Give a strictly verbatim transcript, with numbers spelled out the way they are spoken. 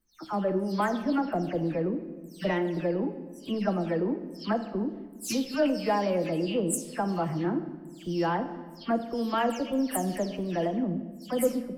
ಅವರು ಮಾಧ್ಯಮ ಕಂಪನಿಗಳು, ಬ್ರ್ಯಾಂಡ್ಗಳು, ನಿಗಮಗಳು ಮತ್ತು ವಿಶ್ವವಿದ್ಯಾಲಯಗಳಿಗೆ ಸಂವಹನ, ಪಿ ಆರ್ ಮತ್ತು ಮಾರ್ಕೆಟಿಂಗ್ ಕನ್ಸಲ್ಟಿಂಗ್ಗಳನ್ನು ಒದಗಿಸುತ್ತಾರೆ.